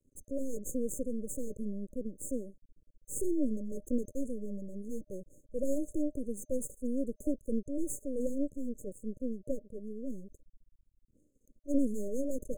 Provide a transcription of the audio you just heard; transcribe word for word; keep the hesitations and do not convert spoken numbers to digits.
Glad she was sitting beside him and couldn't see. Some women like to make other women unhappy, but I think it is best for you to keep them blissfully unconscious until you get what you want. Anyhow, I like the